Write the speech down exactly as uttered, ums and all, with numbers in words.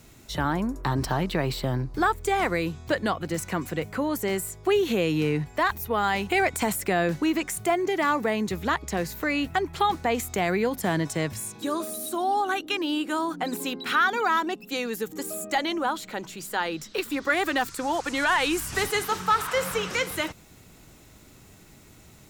Shine and hydration. Love dairy, but not the discomfort it causes. We hear you. That's why, here at Tesco, we've extended our range of lactose-free and plant-based dairy alternatives. You'll soar like an eagle and see panoramic views of the stunning Welsh countryside. If you're brave enough to open your eyes, this is the fastest seated zip